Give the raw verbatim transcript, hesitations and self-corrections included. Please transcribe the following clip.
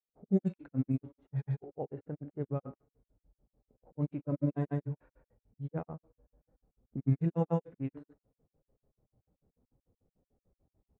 खून की कमी चाहे वो ऑपरेशन के बाद खून की कमी आई हो या महिलाओं की